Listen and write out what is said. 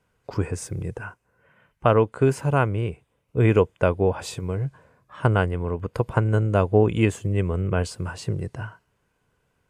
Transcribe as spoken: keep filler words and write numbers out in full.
구했습니다. 바로 그 사람이 의롭다고 하심을 하나님으로부터 받는다고 예수님은 말씀하십니다.